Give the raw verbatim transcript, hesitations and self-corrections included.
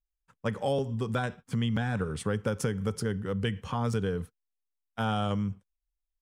Like all th- that to me matters, right? That's a that's a, a big positive. Um,